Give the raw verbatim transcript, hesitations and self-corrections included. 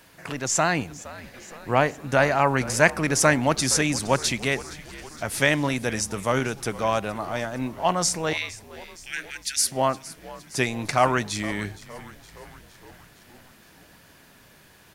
exactly the same, right? They are exactly the same. What you see is what you get. A family that is devoted to God. And, I, and honestly, I just want to encourage you